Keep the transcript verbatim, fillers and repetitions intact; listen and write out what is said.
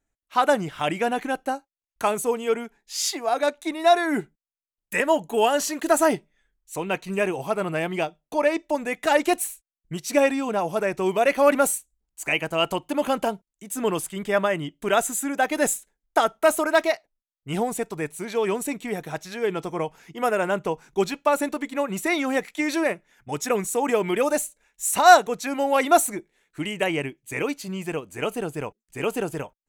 肌に張りがなくなった。乾燥によるシワが気になる。でもご安心ください。そんな気になるお肌の悩みがこれ一本で解決。見違えるようなお肌へと生まれ変わります。使い方はとっても簡単。いつものスキンケア前にプラスするだけです。たったそれだけ。にほんセットで通常よんせんきゅうひゃくはちじゅうえんのところ、今ならなんと ごじゅっパーセント 引きのにせんよんひゃくきゅうじゅうえん。もちろん送料無料です。さあご注文は今すぐ。フリーダイヤル ゼロいちにゼロ ゼロゼロゼロ ゼロゼロゼロ